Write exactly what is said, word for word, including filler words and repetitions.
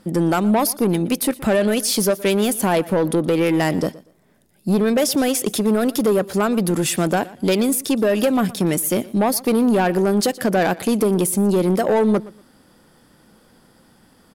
Ardından Moskva'nın bir tür paranoid şizofreniye sahip olduğu belirlendi. yirmi beş Mayıs iki bin on iki'de yapılan bir duruşmada Leninski Bölge Mahkemesi, Moskva'nın yargılanacak kadar akli dengesinin yerinde olmadığını